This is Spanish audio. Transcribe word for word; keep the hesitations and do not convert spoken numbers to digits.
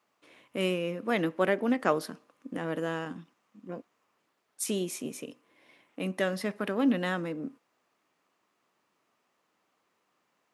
Eh, bueno, por alguna causa, la verdad. No- Sí, sí, sí. Entonces, pero bueno, nada, me,